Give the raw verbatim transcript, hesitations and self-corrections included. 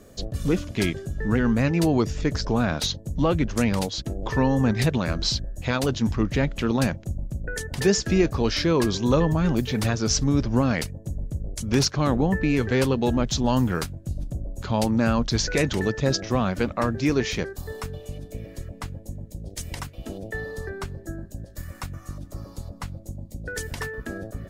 Liftgate, rear manual with fixed glass, luggage rails, chrome and headlamps, halogen projector lamp. This vehicle shows low mileage and has a smooth ride. This car won't be available much longer. Call now to schedule a test drive at our dealership.